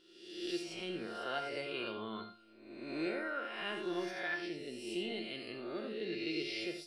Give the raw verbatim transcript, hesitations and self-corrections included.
ten years, last decade alone, where has the most traction been seen, and, and what have been the biggest shifts